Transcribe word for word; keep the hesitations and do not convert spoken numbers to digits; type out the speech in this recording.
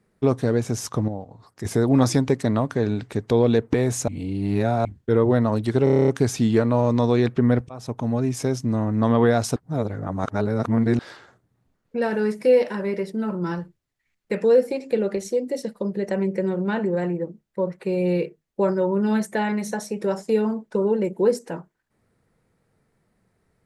Lo que a veces como que se, uno siente que no, que, el, que todo le pesa. Y, ah, pero bueno, yo creo que si yo no, no doy el primer paso, como dices, no, no me voy a hacer padre, vamos, dale, dale, dale. Claro, es que, a ver, es normal. Te puedo decir que lo que sientes es completamente normal y válido, porque cuando uno está en esa situación, todo le cuesta.